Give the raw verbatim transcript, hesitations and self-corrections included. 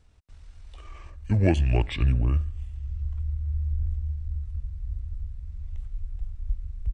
It wasn't much anyway.